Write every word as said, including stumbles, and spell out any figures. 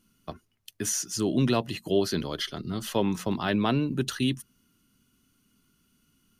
ist so unglaublich groß in Deutschland, ne? Vom, vom Ein-Mann-Betrieb